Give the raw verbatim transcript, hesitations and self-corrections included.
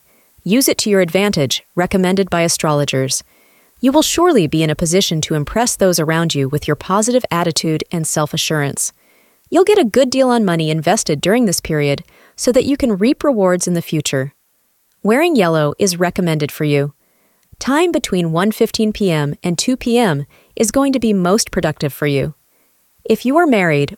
Use it to your advantage, recommended by astrologers. You will surely be in a position to impress those around you with your positive attitude and self-assurance. You'll get a good deal on money invested during this period so that you can reap rewards in the future. Wearing yellow is recommended for you. Time between one fifteen p m and two p m is going to be most productive for you. If you are married